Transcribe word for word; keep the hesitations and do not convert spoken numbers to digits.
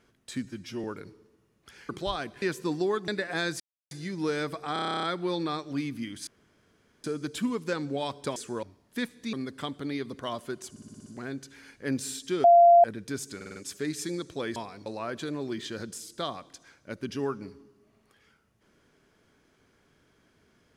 to the Jordan. He replied, "Yes, the Lord, and as you live, I will not leave you." So the two of them walked on. Fifty from the company of the prophets went and stood at a distance, facing the place Elijah and Elisha had stopped at the Jordan.